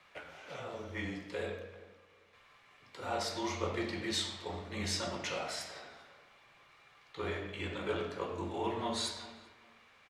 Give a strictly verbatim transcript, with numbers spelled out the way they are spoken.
Vidite, ta služba biti biskupom nije samo čast. To je jedna velika odgovornost